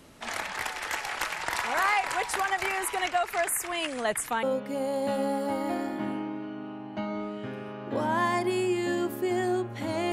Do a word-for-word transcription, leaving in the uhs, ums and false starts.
All right, which one of you is going to go for a swing? Let's find out. Okay. Why do you feel pain?